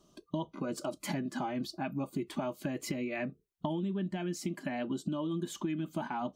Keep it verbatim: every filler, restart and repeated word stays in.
upwards of ten times at roughly twelve thirty a m, only when Darren Sinclair was no longer screaming for help